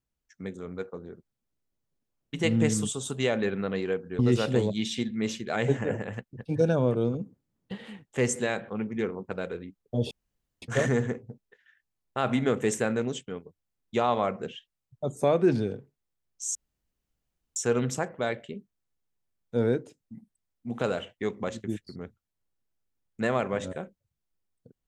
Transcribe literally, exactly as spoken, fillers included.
düşünmek zorunda kalıyorum. Bir tek pesto Hmm, sosu diğerlerinden ayırabiliyor. O da yeşil zaten olan. yeşil meşil. Peki Aynen. içinde ne var onun? Fesleğen onu biliyorum o kadar da değil. Başka? Ha bilmiyorum fesleğenden oluşmuyor mu? Yağ vardır. Ha, sadece. Sarımsak belki. Evet. Bu kadar. Yok başka bir fikrim yok. Ne var Ha, başka?